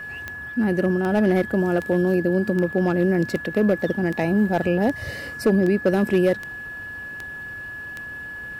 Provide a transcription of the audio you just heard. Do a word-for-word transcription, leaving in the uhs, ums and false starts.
நான் இது ரொம்ப நாளாக விநாயகருக்கு மாலை போடணும், இதுவும் தும்பப்பூ மாலைன்னு நினச்சிட்ருக்கேன். பட் அதுக்கான டைம் வரல. ஸோ மேபி இப்போ தான் ஃப்ரீயாக இருக்கு.